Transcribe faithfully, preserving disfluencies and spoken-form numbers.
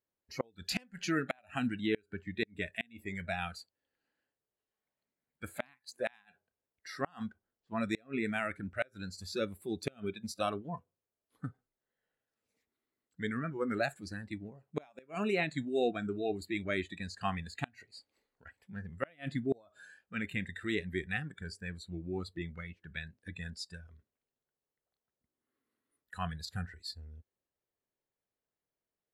controlled the temperature in about one hundred years, but you didn't get anything about the fact that Trump was one of the only American presidents to serve a full term who didn't start a war. I mean, remember when the left was anti-war? Well, they were only anti-war when the war was being waged against communist countries. Right? They were very anti-war when it came to Korea and Vietnam because there was wars being waged against um, communist countries.